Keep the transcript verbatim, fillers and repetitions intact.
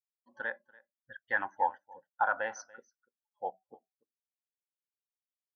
tre per pianoforte, arabesque, op.